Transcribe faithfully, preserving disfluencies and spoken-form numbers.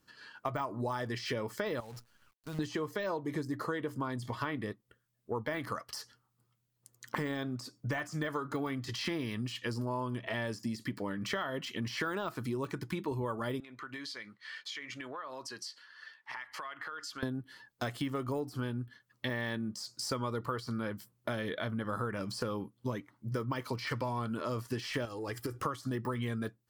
about why the show failed. And the show failed because the creative minds behind it were bankrupt. And that's never going to change as long as these people are in charge. And sure enough, if you look at the people who are writing and producing Strange New Worlds, it's Hack Prod Kurtzman, Akiva Goldsman, and some other person I've I, I've never heard of. So like the Michael Chabon of the show, like the person they bring in that